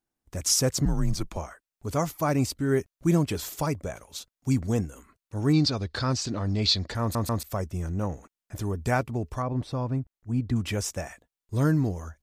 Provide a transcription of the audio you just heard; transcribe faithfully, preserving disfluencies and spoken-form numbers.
that sets Marines apart. With our fighting spirit, we don't just fight battles, we win them. Marines are the constant our nation counts on to fight the unknown. And through adaptable problem solving, we do just that. Learn more